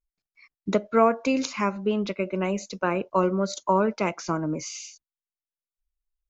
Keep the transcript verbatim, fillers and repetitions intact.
The protils have been recognized by almost all taxonomists.